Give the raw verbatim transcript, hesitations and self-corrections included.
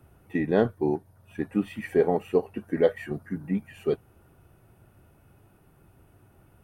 Collecter l'impôt, c'est aussi faire en sorte que l'action publique soit